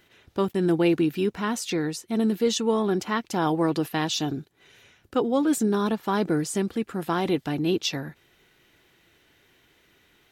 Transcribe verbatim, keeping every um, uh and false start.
both in the way we view pastures and in the visual and tactile world of fashion. But wool is not a fiber simply provided by nature.